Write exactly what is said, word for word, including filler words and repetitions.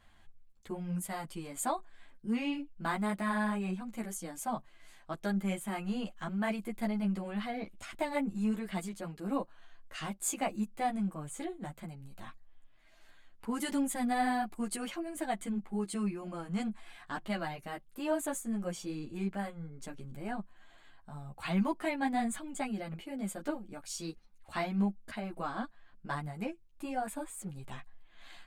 동사 뒤에서 을 만하다의 형태로 쓰여서 어떤 대상이 앞말이 뜻하는 행동을 할 타당한 이유를 가질 정도로 가치가 있다는 것을 나타냅니다. 보조동사나 보조 형용사 같은 보조 용어는 앞에 말과 띄어서 쓰는 것이 일반적인데요. 어, 괄목할 만한 성장이라는 표현에서도 역시 괄목할과 만한을 띄어서 씁니다.